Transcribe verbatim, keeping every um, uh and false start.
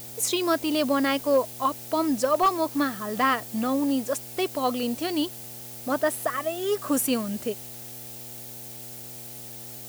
श्रीमतीले बनाएको अप्पम जब मुखमा हाल्दा नौनी जस्तै पग्लिन्थ्यो नि, म त साह्रै खुसी हुन्थेँ।